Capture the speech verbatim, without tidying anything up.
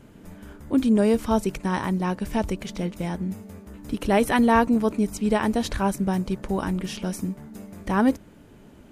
und die neue Fahrsignalanlage fertiggestellt werden. Die Gleisanlagen wurden jetzt wieder an das Straßenbahndepot angeschlossen. Damit